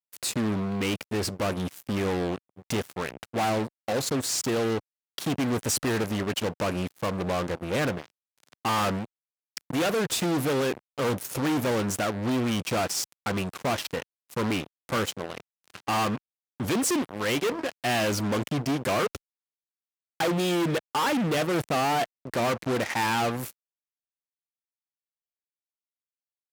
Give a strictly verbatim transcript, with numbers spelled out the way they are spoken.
to make this buggy feel different, while also still keeping with the spirit of the original buggy from the manga and the anime. Um, the other two villain, or three villains that really just, I mean, crushed it, for me, personally. Um, Vincent Reagan as Monkey D. Garp. I mean, I never thought Garp would have